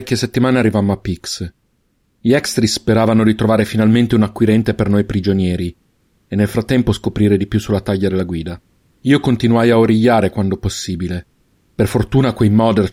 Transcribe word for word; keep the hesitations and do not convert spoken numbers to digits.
Che settimane arrivammo a Pix. Gli Extris speravano di trovare finalmente un acquirente per noi prigionieri e nel frattempo scoprire di più sulla taglia della guida. Io continuai a origliare quando possibile. Per fortuna quei Mother